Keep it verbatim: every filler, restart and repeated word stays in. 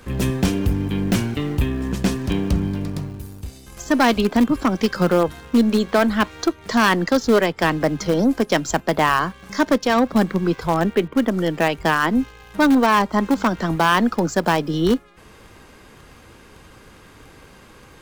สบายดีท่านผู้ฟังที่เคารพยินดีต้อนรับทุกท่านเข้าสู่รายการบันเทิงประจำสัปดาห์ข้าพเจ้าพรภูมิธรเป็นผู้ดำเนินรายการหวังว่าท่านผู้ฟังทางบ้านคงสบายดี